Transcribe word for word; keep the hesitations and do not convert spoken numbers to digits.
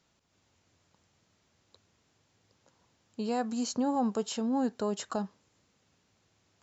я объясню вам почему и точка